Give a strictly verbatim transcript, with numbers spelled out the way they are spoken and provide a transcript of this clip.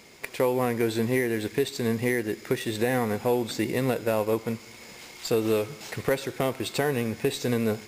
control line goes in here. There's a piston in here that pushes down and holds the inlet valve open. So the compressor pump is turning, the piston in the